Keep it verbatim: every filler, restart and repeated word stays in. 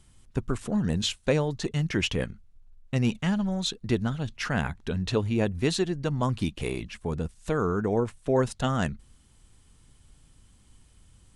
The performance failed to interest him, and the animals did not attract until he had visited the monkey cage for the third or fourth time.